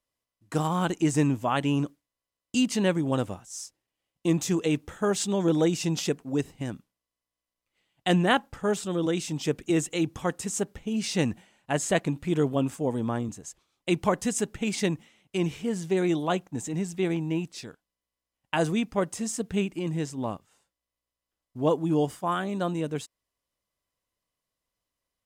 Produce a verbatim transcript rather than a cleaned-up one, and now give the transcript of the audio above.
God is inviting each and every one of us into a personal relationship with him. And that personal relationship is a participation, as Second Peter one four reminds us, a participation in his very likeness, in his very nature. As we participate in his love, what we will find on the other side